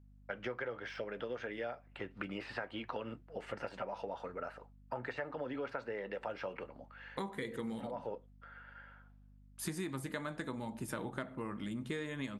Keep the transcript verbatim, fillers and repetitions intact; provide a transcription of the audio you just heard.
Yo creo que sobre todo sería que vinieses aquí con ofertas de trabajo bajo el brazo. Aunque sean, como digo, estas de, de falso autónomo. Ok, como... Trabajo... Sí, sí, básicamente como quizá buscar por LinkedIn